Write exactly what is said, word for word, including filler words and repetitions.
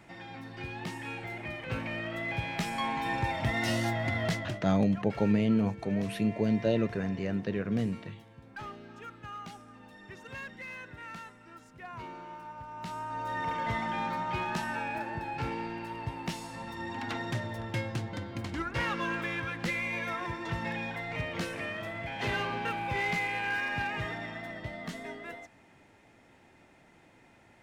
Hasta un poco menos, como un cincuenta de lo que vendía anteriormente.